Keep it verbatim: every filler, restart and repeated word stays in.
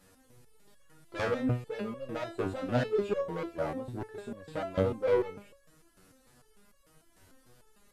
Davranışlarını narsizmden yaşa bulacağımız ve kısım insanların davranışlarını